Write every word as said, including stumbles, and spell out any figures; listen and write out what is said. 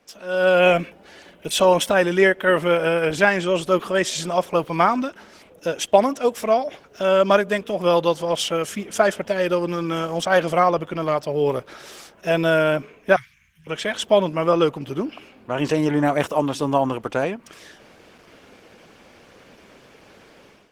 Uh, het zal een steile leercurve uh, zijn zoals het ook geweest is in de afgelopen maanden. Uh, spannend ook vooral, uh, maar ik denk toch wel dat we als uh, vier, vijf partijen dat we een, uh, ons eigen verhaal hebben kunnen laten horen. En uh, ja, wat ik zeg, spannend, maar wel leuk om te doen. Waarin zijn jullie nou echt anders dan de andere partijen?